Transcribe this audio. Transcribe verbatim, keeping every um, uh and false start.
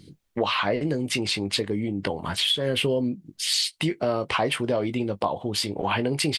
我还能进行这个运动吗？虽然说第呃排除掉一定的保护性，我还能进